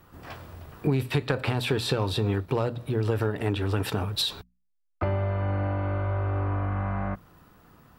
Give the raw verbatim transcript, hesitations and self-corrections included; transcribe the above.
We've picked up cancerous cells in your blood, your liver, and your lymph nodes.